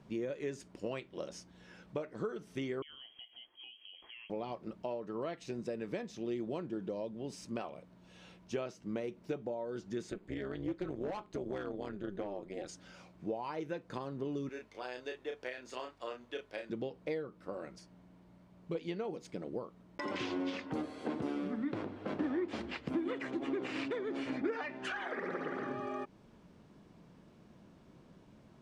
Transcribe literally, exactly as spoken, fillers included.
idea is pointless. But her theory will out in all directions, and eventually Wonder Dog will smell it. Just make the bars disappear and you can walk to where Wonder Dog is. Why the convoluted plan that depends on undependable air currents? But you know it's going to work.